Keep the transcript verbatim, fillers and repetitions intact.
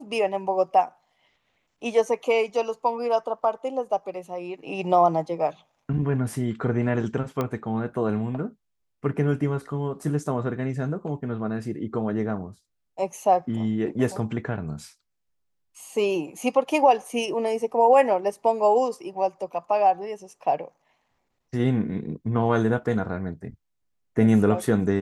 viven en Bogotá. Y yo sé que yo los pongo a ir a otra parte y les da pereza ir y no van a llegar. Bueno, sí, coordinar el transporte como de todo el mundo, porque en últimas, como si lo estamos organizando, como que nos van a decir, ¿y cómo llegamos? Exacto. Y, y es complicarnos. Sí, sí, porque igual si uno dice como, bueno, les pongo bus, igual toca pagarlo y eso es caro. Sí, n- no vale la pena realmente, teniendo la opción Exacto. de